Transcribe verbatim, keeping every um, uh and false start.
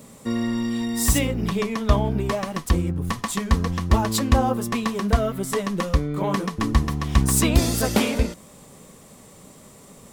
Sitting here lonely at a table for two, watching lovers being lovers in the corner booth. Seems like giving